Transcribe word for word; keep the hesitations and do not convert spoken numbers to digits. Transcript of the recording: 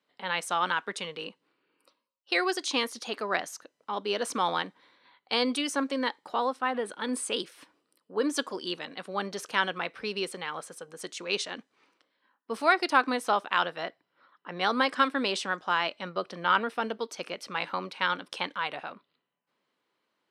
and I saw an opportunity. Here was a chance to take a risk, albeit a small one, and do something that qualified as unsafe, whimsical even, if one discounted my previous analysis of the situation. Before I could talk myself out of it, I mailed my confirmation reply and booked a non-refundable ticket to my hometown of Kent, Idaho.